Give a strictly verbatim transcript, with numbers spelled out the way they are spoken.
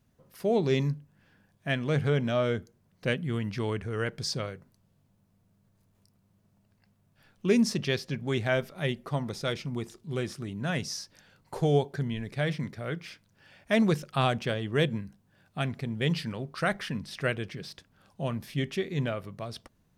fall in and let her know that you enjoyed her episode. Lynn suggested we have a conversation with Leslie Nace, core communication coach, and with R J Redden, unconventional traction strategist, on future InnovaBuzz.